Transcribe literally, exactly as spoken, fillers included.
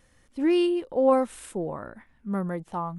Three or four, murmured Thong.